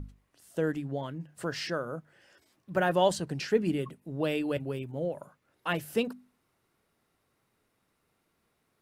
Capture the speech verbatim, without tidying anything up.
thirty-one for sure, but I've also contributed way, way, way more. I think